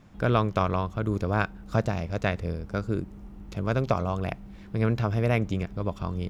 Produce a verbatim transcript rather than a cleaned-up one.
ก็ลองต่อรองเขาดูแต่ว่าเข้าใจเข้าใจเธอก็คือฉันว่าต้องต่อรองแหละไม่งั้นมันทำให้ไม่ได้จริงอ่ะก็บอกเขาอย่างนี้